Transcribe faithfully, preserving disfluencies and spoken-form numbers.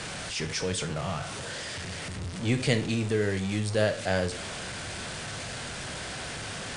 it's your choice or not. You can either use that as